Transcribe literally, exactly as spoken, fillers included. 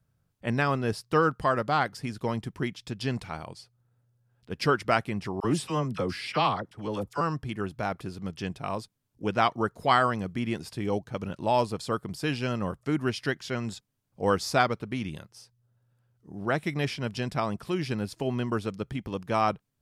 And now in this third part of Acts, he's going to preach to Gentiles. The church back in Jerusalem, though shocked, will affirm Peter's baptism of Gentiles without requiring obedience to the Old Covenant laws of circumcision or food restrictions or Sabbath obedience. Recognition of Gentile inclusion as full members of the people of God